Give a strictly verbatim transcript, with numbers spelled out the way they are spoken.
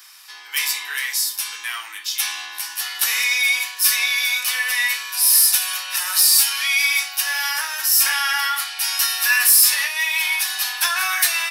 Amazing Grace, but now on a G. Amazing Grace, how sweet the sound that saved